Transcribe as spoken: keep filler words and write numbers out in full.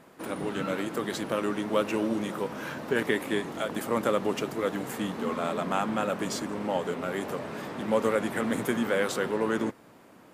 tra moglie e marito che si parli un linguaggio unico, perché che, di fronte alla bocciatura di un figlio la, la mamma la pensi in un modo, il marito in modo radicalmente diverso, ecco, lo vedo